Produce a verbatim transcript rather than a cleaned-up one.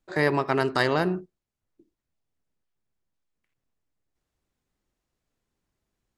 kayak makanan Thailand.